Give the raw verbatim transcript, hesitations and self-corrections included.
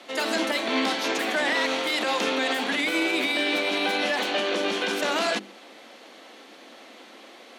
Doesn't take much to crack it open and bleed.